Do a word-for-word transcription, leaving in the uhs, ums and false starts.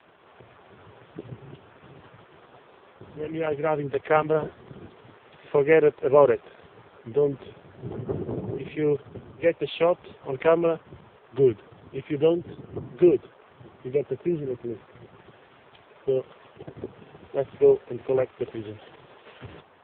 When you are grabbing the camera, forget it about it. Don't. If you get the shot on camera, good. If you don't, good. You get the pigeon at least. So let's go and collect the pigeon.